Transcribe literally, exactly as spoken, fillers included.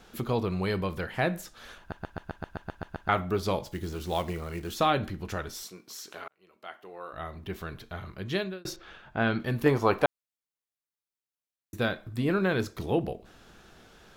difficult and way above their heads have results because there's lobbying on either side and people try to uh, you know backdoor um, different um, agendas um, and things like that. That the internet is global.